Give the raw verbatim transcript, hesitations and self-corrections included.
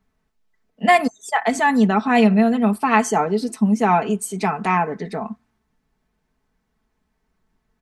那你像像你的话，有没有那种发小，就是从小一起长大的这种？